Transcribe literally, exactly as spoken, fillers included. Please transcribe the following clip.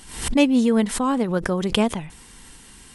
Maybe you and father will go together.